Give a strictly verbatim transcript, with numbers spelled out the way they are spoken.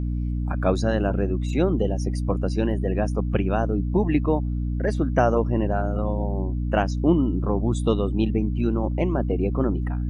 a causa de la reducción de las exportaciones del gasto privado y público, resultado generado tras un robusto dos mil veintiuno en materia económica.